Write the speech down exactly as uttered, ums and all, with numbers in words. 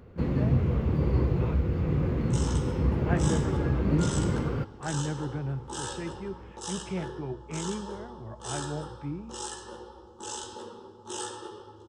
I'm never gonna leave you. I'm never gonna forsake you. You can't go anywhere where I won't be.